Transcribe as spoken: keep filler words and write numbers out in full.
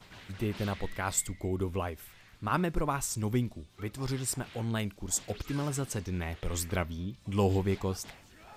Vítejte na podcastu Code of Life. Máme pro vás novinku. Vytvořili jsme online kurz optimalizace dne pro zdraví, dlouhověkost